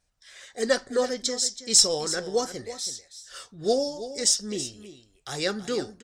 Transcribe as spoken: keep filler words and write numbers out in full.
and acknowledges his own unworthiness. Woe is me, I am doomed.